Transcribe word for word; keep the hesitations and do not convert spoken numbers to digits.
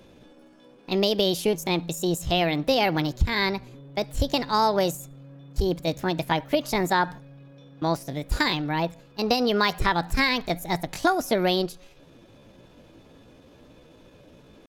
And maybe he shoots the N P Cs here and there when he can, but he can always keep the twenty-five crit chance up most of the time, right? And then you might have a tank that's at a closer range